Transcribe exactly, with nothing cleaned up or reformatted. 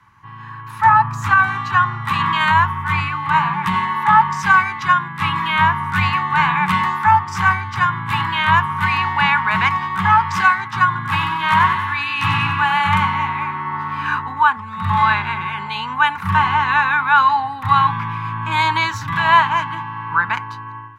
Frogs are jumping everywhere. Frogs are jumping everywhere. Frogs are jumping everywhere. Ribbit, frogs are jumping everywhere. One morning when Pharaoh woke in his bed, Ribbit,